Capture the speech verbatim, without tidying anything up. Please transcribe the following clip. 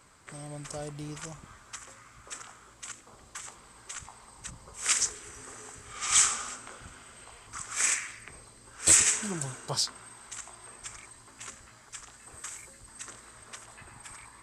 naman tayo dito. Lumagpas.